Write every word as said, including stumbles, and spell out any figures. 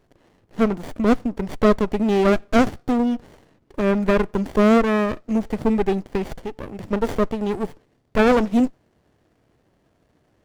haben wir das gemacht und dann steht halt irgendwie, ja, Achtung, ähm, während dem Fahren muss dich unbedingt festheben. Und ich meine, das steht irgendwie auf gelbem Hintergrund.